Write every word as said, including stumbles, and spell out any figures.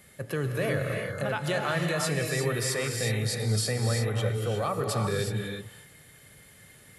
that they're there. And I, yet I'm guessing if they were to say things in the same language that Phil Robertson did,